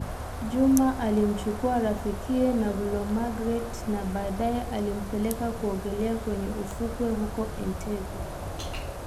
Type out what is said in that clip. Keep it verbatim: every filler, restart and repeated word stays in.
Juma alimchukua rafikiye na Bulo Margaret na baadaye alimpeleka kuogelea kwenye ufukwe huko Entebbe.